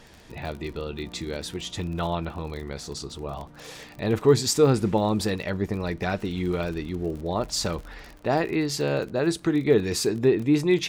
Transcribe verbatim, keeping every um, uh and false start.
have the ability to uh, switch to non-homing missiles as well. And of course, it still has the bombs and everything like that that you uh, that you will want. So that is uh, that is pretty good. This the, these new